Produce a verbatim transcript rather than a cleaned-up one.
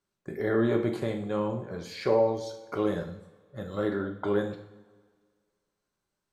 The area became known as Shaw's Glen and later Glen